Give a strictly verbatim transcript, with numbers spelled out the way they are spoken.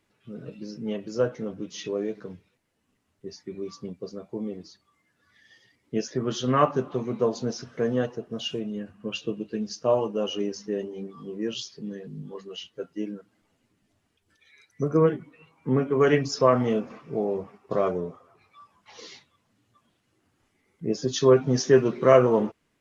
Не обязательно быть человеком, если вы с ним познакомились. Если вы женаты, то вы должны сохранять отношения во что бы то ни стало, даже если они невежественные, можно жить отдельно. Мы говорим, мы говорим с вами о правилах. Если человек не следует правилам,